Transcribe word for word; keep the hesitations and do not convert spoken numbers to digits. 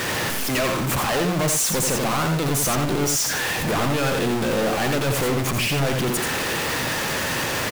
Ja, vor allem, was, was ja da interessant ist, wir haben ja in äh, einer der Folgen von She-Hulk jetzt